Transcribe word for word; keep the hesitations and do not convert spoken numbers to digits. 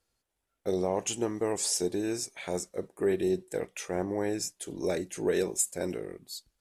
A large number of cities has upgraded their tramways to light rail standards.